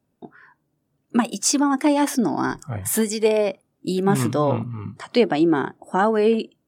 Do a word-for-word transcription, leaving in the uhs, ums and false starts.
まあ一番わかりやすいのは、数字で言いますと、はいうんうんうんうん、例えば今、ファーウェイ